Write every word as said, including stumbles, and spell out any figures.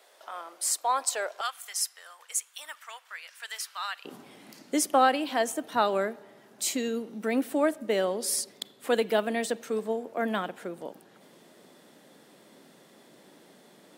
um, sponsor of this bill is inappropriate for this body. This body has the power to bring forth bills for the governor's approval or not approval.